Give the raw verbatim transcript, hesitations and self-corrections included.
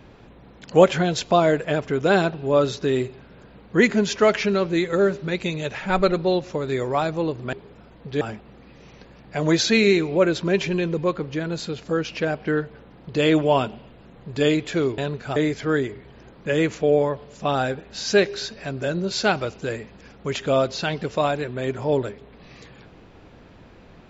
What transpired after that was the reconstruction of the earth, making it habitable for the arrival of man. And we see what is mentioned in the book of Genesis, first chapter, day one, day two, and day three, day four, five, six, and then the Sabbath day, which God sanctified and made holy.